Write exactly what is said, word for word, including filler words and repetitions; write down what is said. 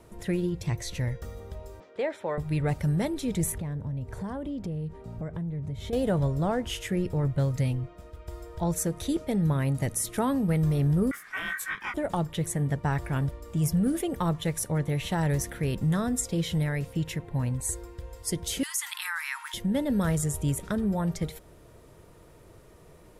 three D texture. Therefore, we recommend you to scan on a cloudy day or under the shade of a large tree or building. Also keep in mind that strong wind may move other objects in the background. These moving objects or their shadows create non-stationary feature points. So choose an area which minimizes these unwanted features.